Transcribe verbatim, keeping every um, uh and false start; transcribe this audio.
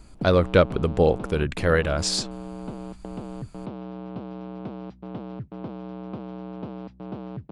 I looked up at the bulk that had carried us.